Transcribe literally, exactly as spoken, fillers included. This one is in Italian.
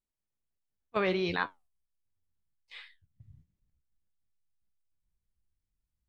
Poverina.